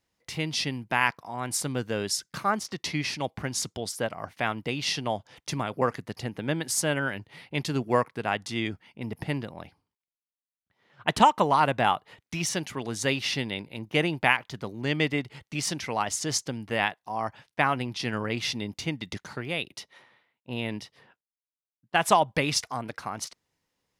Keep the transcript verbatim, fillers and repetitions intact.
tension back on some of those constitutional principles that are foundational to my work at the tenth Amendment Center and into the work that I do independently. I talk a lot about decentralization and, and getting back to the limited, decentralized system that our founding generation intended to create. And that's all based on the Constitution.